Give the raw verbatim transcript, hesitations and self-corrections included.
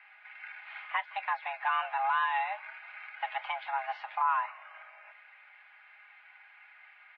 That's because we've gone below the potential of the supply.